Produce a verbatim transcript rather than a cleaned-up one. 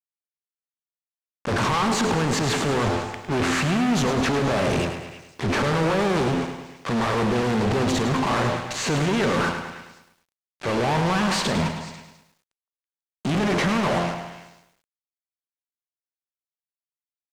The consequences for refusal to obey, to turn away from our rebellion against him, are severe. They're long-lasting, even eternal.